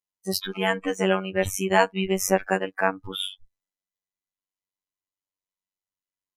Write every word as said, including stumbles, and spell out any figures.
estudiantes de la universidad vive cerca del campus.